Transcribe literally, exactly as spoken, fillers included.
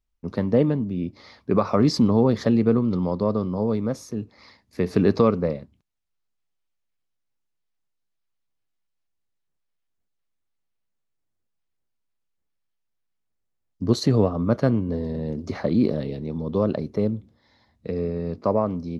وكان دايما بي بيبقى حريص ان هو يخلي باله من الموضوع ده، وان هو يمثل في, في الاطار ده يعني. بصي، هو عامة آه، دي حقيقة يعني موضوع الأيتام. آه، طبعا دي